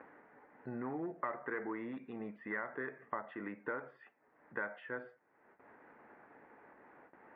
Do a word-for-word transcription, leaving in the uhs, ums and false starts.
Nu ar trebui inițiate facilități de acest